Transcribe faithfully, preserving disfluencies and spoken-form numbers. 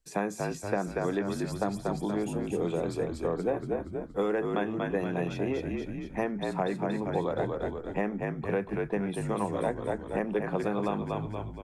Sen sistem, öyle bir sistem buluyorsun ki özel sektörde öğretmenlik denilen şeyi hem saygınlık olarak hem hem pratikte misyon olarak hem de kazanılan